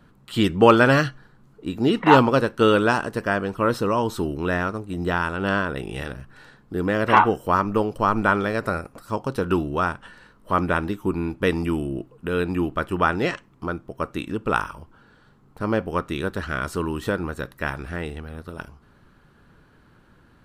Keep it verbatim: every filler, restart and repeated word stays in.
ขีดบนแล้วนะอีกนิดเดียวมันก็จะเกินแล้วจะกลายเป็นคอเลสเตอรอลสูงแล้วต้องกินยาแล้วนะอะไรอย่างเงี้ยนะหรือแม้กระทั่งพวกความดงความดันอะไรก็ต่างเขาก็จะดูว่าความดันที่คุณเป็นอยู่เดินอยู่ปัจจุบันเนี้ยมันปกติหรือเปล่าถ้าไม่ปกติก็จะหาโซลูชันมาจัดการให้ใช่ไหมครับตัวหลัง